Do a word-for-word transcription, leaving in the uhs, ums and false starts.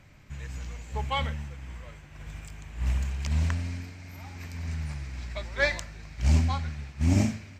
Копами. Копами.